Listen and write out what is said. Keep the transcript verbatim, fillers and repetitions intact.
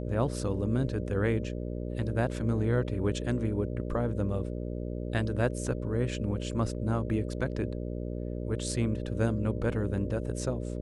They also lamented their age, and that familiarity which envy would deprive them of, and that separation which must now be expected, which seemed to them no better than death itself.